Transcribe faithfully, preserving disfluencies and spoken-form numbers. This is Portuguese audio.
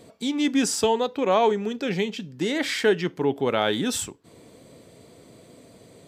inibição natural e muita gente deixa de procurar isso